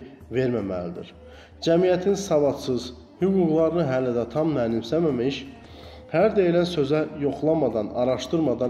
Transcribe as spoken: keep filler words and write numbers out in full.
verməməlidir. Cəmiyyətin savadsız, hüquqlarını hələ də tam mənimsəməmiş, hər deyilən sözə yoxlamadan, araşdırmadan